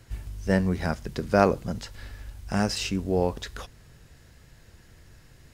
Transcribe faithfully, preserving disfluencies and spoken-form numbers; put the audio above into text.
Then we have the development. As she walked